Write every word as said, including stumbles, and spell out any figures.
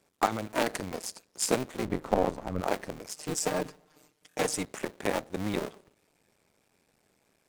I'm an alchemist simply because I'm an alchemist, he said, as he prepared the meal.